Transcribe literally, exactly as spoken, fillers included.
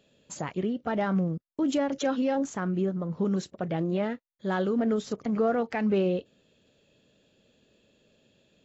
Sairi padamu, ujar Chohyong sambil menghunus pedangnya, lalu menusuk tenggorokan B.